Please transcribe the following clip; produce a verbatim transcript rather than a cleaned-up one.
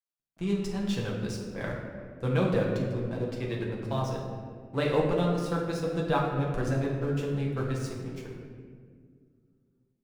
The intention of this affair, though no doubt deeply meditated in the closet, lay open on the surface of the document presented urgently for his signature.